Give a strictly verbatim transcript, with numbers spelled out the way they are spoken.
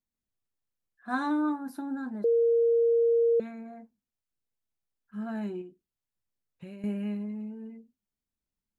ああ、そうなんですね。はい。へえ。